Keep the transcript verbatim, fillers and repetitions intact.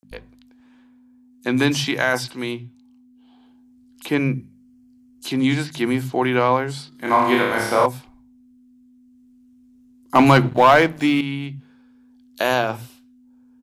And then she asked me, can, can you just give me forty dollars and I'll get it myself? I'm like, why the F